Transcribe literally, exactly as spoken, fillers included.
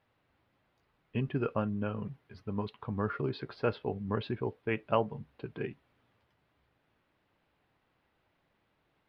"Into the Unknown" is the most commercially successful Mercyful Fate album to date.